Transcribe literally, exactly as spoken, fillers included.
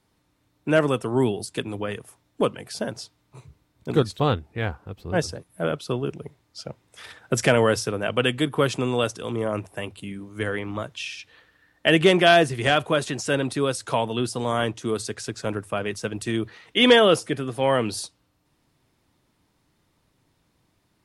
Never let the rules get in the way of what makes sense. Good least. Fun. Yeah, absolutely. I say, absolutely. So that's kind of where I sit on that. But a good question nonetheless, Ilmion. Thank you very much. And again, guys, if you have questions, send them to us. Call the Lusa line, two oh six, six hundred, five eight seven two. Email us, get to the forums.